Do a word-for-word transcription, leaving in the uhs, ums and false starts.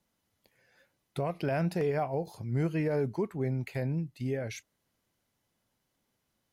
Dort lernte er auch Muriel Goodwin kennen, die er